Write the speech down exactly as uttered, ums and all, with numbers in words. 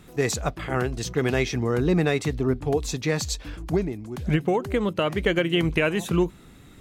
this apparent discrimination were eliminated, the report suggests women would... report के मुताबिक अगर ये इम्तियाजी सलूक